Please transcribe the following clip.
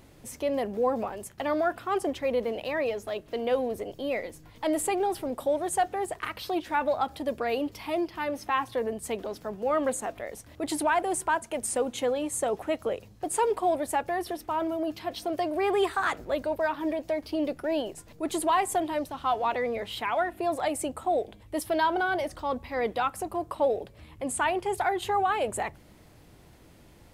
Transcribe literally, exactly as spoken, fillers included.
skin than warm ones, and are more concentrated in areas like the nose and ears. And the signals from cold receptors actually travel up to the brain ten times faster than signals from warm receptors, which is why those spots get so chilly so quickly. But some cold receptors respond when we touch something really hot, like over one hundred thirteen degrees, which is why sometimes the hot water in your shower feels icy cold. This phenomenon is called paradoxical cold, and scientists aren't sure why exactly.